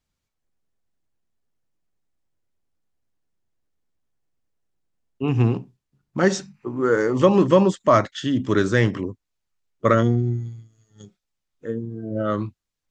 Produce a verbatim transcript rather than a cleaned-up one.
Uhum. Mas eh, vamos, vamos partir, por exemplo, para